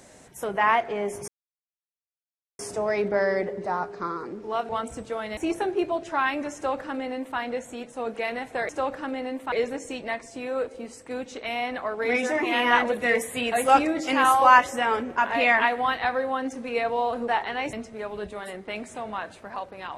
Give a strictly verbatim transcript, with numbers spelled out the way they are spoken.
So that is storybird dot com. Love wants to join in. See some people trying to still come in and find a seat. So again, if there still come in and find is a seat next to you, if you scooch in or raise, raise your, your hand, hand that would there's seats. A Look huge in help. The splash zone up I, here. I want everyone to be able who that and I to be able to join in. Thanks so much for helping out.